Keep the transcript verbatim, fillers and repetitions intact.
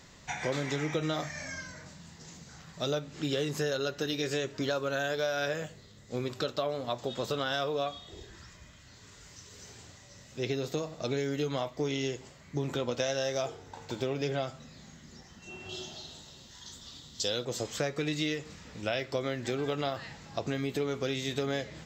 Comment जरूर करना। अलग डिजाइन से अलग तरीके से पीढ़ा बनाया गया है। उम्मीद करता हूँ आपको पसंद आया होगा। देखिए दोस्तों, अगले वीडियो में आपको ये बुनकर बताया जाएगा, तो ज़रूर देखना। चैनल को सब्सक्राइब कर लीजिए, लाइक कमेंट जरूर करना, अपने मित्रों में परिचितों में